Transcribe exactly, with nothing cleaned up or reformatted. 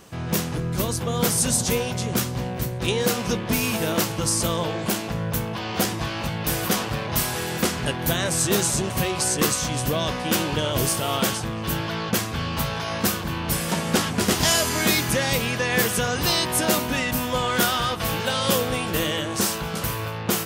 The cosmos is changing in the beat of the song. Advances in faces, she's rocking no stars. Every day there's a little bit more of loneliness.